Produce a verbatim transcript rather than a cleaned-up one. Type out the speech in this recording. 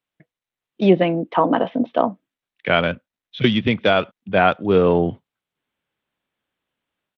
using telemedicine still. Got it. So you think that that will